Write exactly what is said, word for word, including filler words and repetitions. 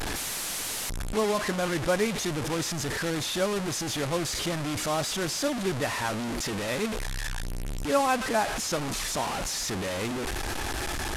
Well, welcome everybody to the Voices of Courage show. This is your host, Ken D. Foster. It's so good to have you today. You know, I've got some thoughts today.